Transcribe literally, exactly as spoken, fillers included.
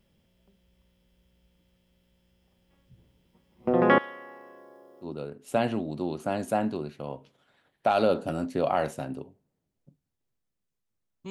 度的三十五度、三十三度的时候，大乐可能只有二十三度。